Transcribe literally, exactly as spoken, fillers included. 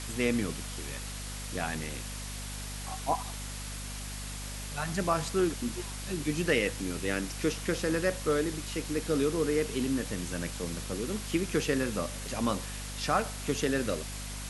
izleyemiyorduk gibi. Yani a- bence başlığı uygun değil, gücü de yetmiyordu. Yani köş köşeler hep böyle bir şekilde kalıyordu. Orayı hep elimle temizlemek zorunda kalıyordum. Kivi köşeleri de aman Shark köşeleri de alıp